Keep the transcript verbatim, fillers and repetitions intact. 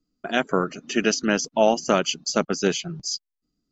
effort to dismiss all such suppositions.